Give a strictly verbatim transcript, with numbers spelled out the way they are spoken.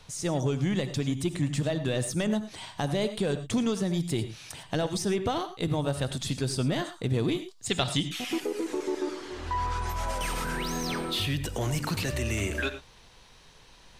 C'est en revue l'actualité culturelle de la semaine avec euh, tous nos invités. Alors vous savez pas ? Eh bien on va faire tout de suite le sommaire. Eh bien oui, c'est parti. Chut, on écoute la télé. Le...